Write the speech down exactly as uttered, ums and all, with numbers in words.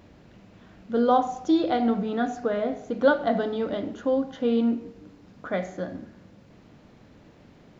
Velocity at Novena Square Siglap Avenue and Cochrane Crescent